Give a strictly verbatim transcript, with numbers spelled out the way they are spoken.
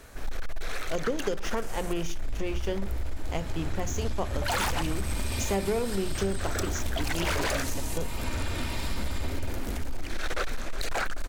Although the Trump administration have been pressing for a trade deal, several major topics remain unsettled.